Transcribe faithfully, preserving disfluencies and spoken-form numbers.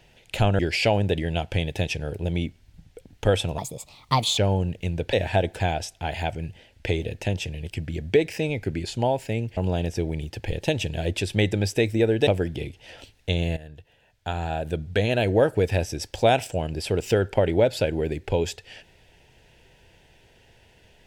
counter, you're showing that you're not paying attention, or let me personalize this. I've shown in the past, I had a cast, I haven't paid attention, and it could be a big thing, it could be a small thing. Bottom line is that we need to pay attention. I just made the mistake the other day, cover gig, and uh, the band I work with has this platform, this sort of third-party website where they post